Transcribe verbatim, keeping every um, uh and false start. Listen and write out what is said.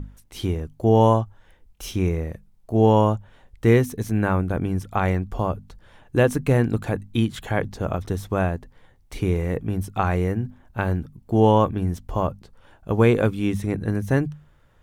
铁锅, 铁锅. This is a noun that means iron pot. Let's again look at each character of this word. 铁 means iron and 锅 means pot. A way of using it in a sentence.